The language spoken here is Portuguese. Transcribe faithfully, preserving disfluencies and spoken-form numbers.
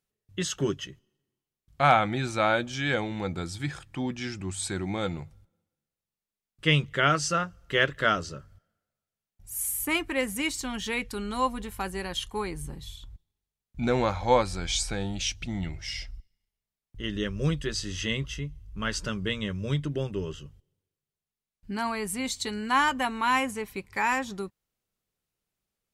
Escute. A amizade é uma das virtudes do ser humano. Quem caça, quer casa. Sempre existe um jeito novo de fazer as coisas. Não há rosas sem espinhos. Ele é muito exigente, mas também é muito bondoso. Não existe nada mais eficaz do